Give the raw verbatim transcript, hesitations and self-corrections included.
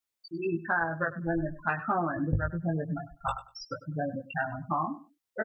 We have Representative Kai Holland, Representative Mike Cox, Representative Carolyn Hall,